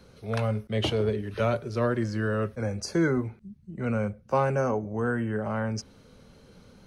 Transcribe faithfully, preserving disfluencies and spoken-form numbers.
One, make sure that your dot is already zeroed. And then two, you wanna find out where your irons